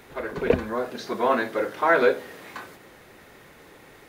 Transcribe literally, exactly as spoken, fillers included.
Potter Queen and Rotten Slavonic, but a pilot